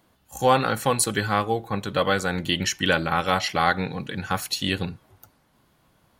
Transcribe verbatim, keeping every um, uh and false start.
Juan Alfonso de Haro konnte dabei seinen Gegenspieler Lara schlagen und inhaftieren.